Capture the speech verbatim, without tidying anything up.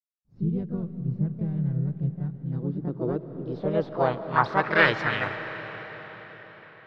Siriako gizartearen aldaketa nagusietako bat gizonezkoen masakrea izan da.